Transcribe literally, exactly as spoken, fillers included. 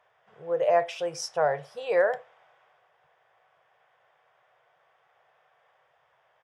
would actually start here.